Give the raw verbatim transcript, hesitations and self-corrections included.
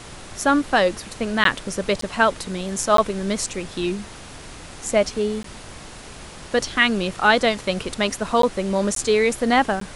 Some folks would think that was a bit of help to me in solving the mystery, Hugh," said he. "But hang me if I don't think it makes the whole thing more mysterious than ever."